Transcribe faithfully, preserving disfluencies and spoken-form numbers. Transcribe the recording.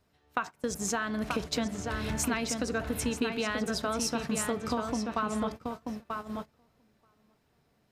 factors design in the kitchen. It's nice because I've got the T V behind as well, so I can still cook while I'm not cooking.